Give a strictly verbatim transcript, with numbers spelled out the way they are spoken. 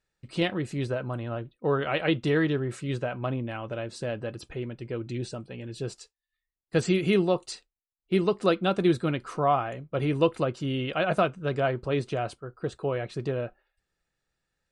You can't refuse that money. Like, or I, I dare you to refuse that money now that I've said that it's payment to go do something. And it's just because he, he looked, he looked like, not that he was going to cry, but he looked like he, I, I thought the guy who plays Jasper, Chris Coy, actually did a,